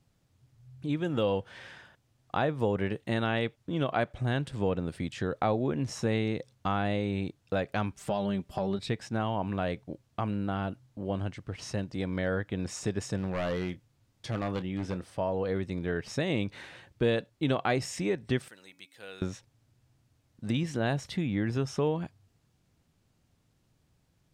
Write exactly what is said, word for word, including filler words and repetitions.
Even though I voted and I, you know, I plan to vote in the future, I wouldn't say I, like, I'm following politics now. I'm like, I'm not one hundred percent the American citizen where I turn on the news and follow everything they're saying. But, you know, I see it differently because these last two years or so